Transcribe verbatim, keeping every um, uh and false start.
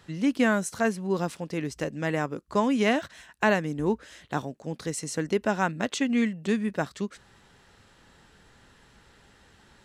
Ligue un, Strasbourg affrontait le Stade Malherbe-Caen hier à la Méno. La rencontre s'est soldée par un match nul, deux buts partout.